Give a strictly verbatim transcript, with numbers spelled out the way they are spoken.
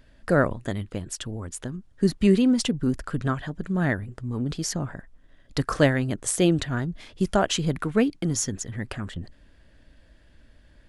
girl then advanced towards them, whose beauty Mister Booth could not help admiring the moment he saw her, declaring at the same time he thought she had great innocence in her countenance.